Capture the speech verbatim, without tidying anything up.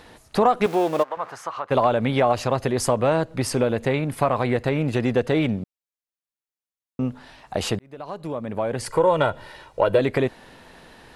تراقب منظمة الصحة العالمية عشرات الإصابات بسلالتين فرعيتين جديدتين الشديد العدوى من فيروس كورونا، وذلك